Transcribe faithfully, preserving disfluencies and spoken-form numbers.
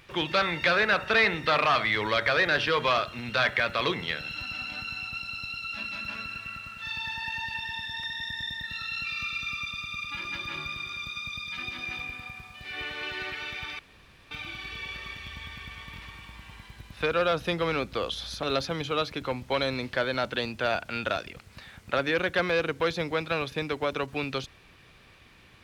Escoltant Cadena trenta Ràdio, la cadena jove de Catalunya. cero horas cinco minutos. Son las emisoras que componen Cadena treinta Radio. Radio R K M de Ripoll se encuentra en los ciento cuatro puntos.